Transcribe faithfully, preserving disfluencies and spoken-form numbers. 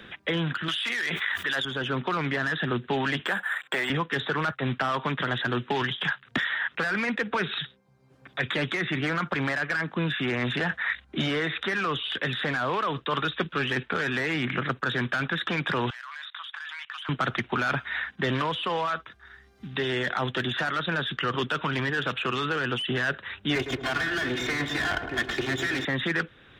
e inclusive de la Asociación Colombiana de Salud Pública, que dijo que esto era un atentado contra la salud pública. Realmente, pues, aquí hay que decir que hay una primera gran coincidencia, y es que los el senador autor de este proyecto de ley y los representantes que introdujeron estos tres micos en particular, de no SOAT, de autorizarlas en la ciclorruta con límites absurdos de velocidad y de quitarles la licencia, la exigencia de licencia y de